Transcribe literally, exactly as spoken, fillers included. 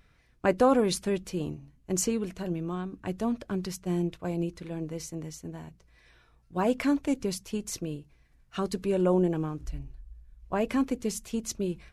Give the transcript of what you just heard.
My daughter is thirteen, and she will tell me, Mom, I don't understand why I need to learn this and this and that. Why can't they just teach me how to be alone in a mountain? Why can't they just teach me